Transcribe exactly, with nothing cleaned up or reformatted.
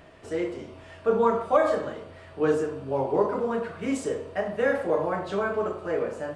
safety, but more importantly, was it more workable and cohesive, and therefore more enjoyable to play with. And